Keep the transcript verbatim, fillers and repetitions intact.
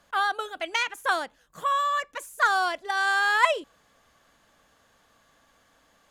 เออมึงอะเป็นแม่ประเสริฐโคตรประเสริฐเลย